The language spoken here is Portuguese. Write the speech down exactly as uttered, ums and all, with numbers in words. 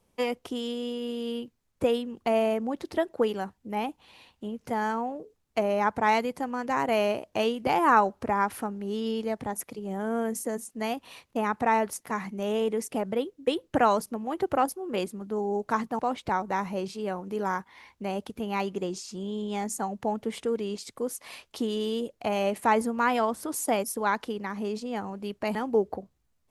é que tem é muito tranquila, né? Então, é, a praia de Tamandaré é ideal para a família, para as crianças, né? Tem a Praia dos Carneiros, que é bem, bem próximo, muito próximo mesmo do cartão postal da região de lá, né? Que tem a igrejinha, são pontos turísticos que é, faz o maior sucesso aqui na região de Pernambuco.